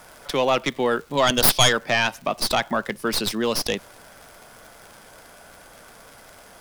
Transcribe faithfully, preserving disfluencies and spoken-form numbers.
to a lot of people who are, who are on this FIRE path about the stock market versus real estate?